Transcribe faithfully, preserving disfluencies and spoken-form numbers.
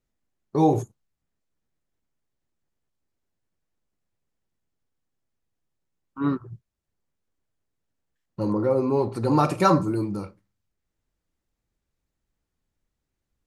اوف. مم. طب ما جامد موت، جمعت كام في اليوم ده؟